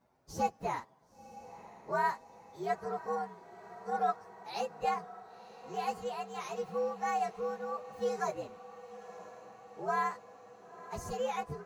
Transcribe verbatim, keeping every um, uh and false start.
شتى، ويطرقون طرق عدة لأجل أن يعرفوا ما يكون في غد. والشريعة